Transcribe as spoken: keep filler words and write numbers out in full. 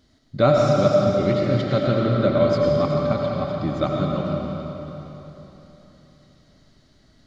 Das, was die Berichterstatterin daraus gemacht hat, macht die Sache noch